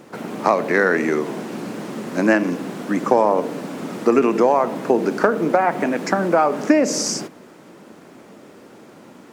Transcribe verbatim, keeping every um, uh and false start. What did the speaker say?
How dare you? And then recall, the little dog pulled the curtain back and it turned out this.